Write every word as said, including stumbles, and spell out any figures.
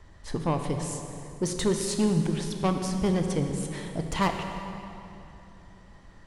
of office was to assume the responsibilities attached